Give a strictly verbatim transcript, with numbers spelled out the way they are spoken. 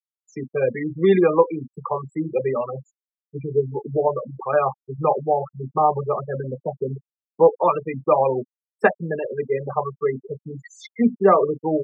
superb. He was really unlucky to concede, to be honest, because of one umpire. There's not one, because his man was on him in the second. But honestly, Darlow, second minute of the game, to have a free kick, he scooted out of the goal